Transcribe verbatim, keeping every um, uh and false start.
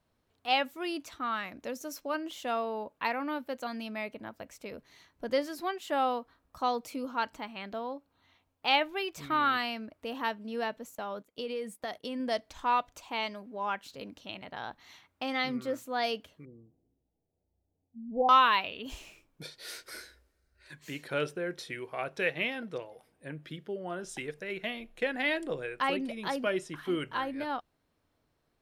every time. There's this one show, I don't know if it's on the American Netflix too, but there's this one show called Too Hot to Handle. Every time mm. they have new episodes, it is the in the top ten watched in Canada. And I'm mm. just like, mm. why? Because they're too hot to handle. And people want to see if they ha- can handle it. It's I, like eating I, spicy food. I, I know.